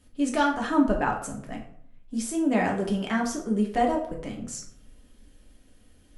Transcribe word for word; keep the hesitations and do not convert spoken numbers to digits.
He's got the hump about something. He's sitting there looking absolutely fed up with things.